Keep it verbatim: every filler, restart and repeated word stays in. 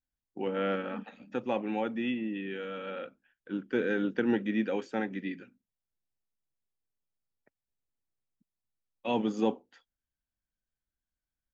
وهتطلع بالمواد دي آه، الت- الترم الجديد او السنه الجديده. اه بالظبط.